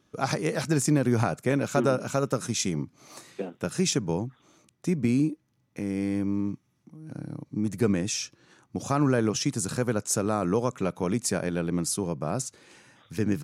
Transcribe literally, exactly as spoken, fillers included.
אחד הסצנריוהات, כן? אחד, mm-hmm. אחד התרחישים. כן. תרחיש שבו, טיבי אה, מתגמש, מוכן אולי להושיט איזה חבל הצלה, לא רק לקואליציה, אלא למנסור עבאס,